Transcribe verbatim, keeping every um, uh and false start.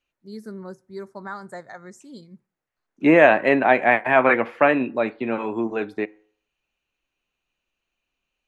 these are the most beautiful mountains I've ever seen. Yeah, and I, I have like a friend, like, you know, who lives there.